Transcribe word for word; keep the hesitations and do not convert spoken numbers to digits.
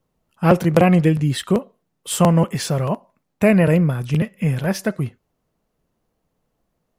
Altri brani del disco sono E sarò, Tenera immagine e Resta qui.